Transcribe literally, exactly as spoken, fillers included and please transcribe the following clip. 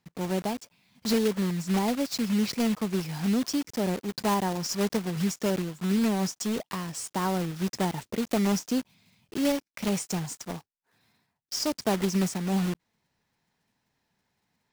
povedať, že jedným z najväčších myšlienkových hnutí, ktoré utváralo svetovú históriu v minulosti a stále ju vytvára v prítomnosti, je kresťanstvo. Sotva by sme sa mohli